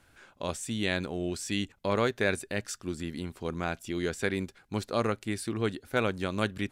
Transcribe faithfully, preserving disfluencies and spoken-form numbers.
A C N O C a Reuters exkluzív információja szerint most arra készül, hogy feladja Nagy-Britannia